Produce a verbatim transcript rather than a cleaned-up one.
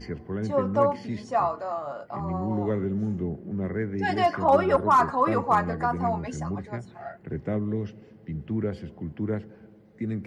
就都比较的呃，对对，口语化，口语化的。刚才我没想到这个词儿。